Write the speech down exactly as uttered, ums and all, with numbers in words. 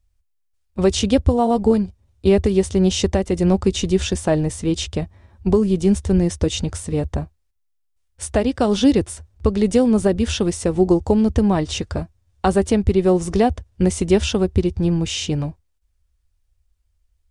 В очаге пылал огонь, и это, если не считать одинокой чадившей сальной свечки, был единственный источник света. Старик-алжирец поглядел на забившегося в угол комнаты мальчика, а затем перевел взгляд на сидевшего перед ним мужчину.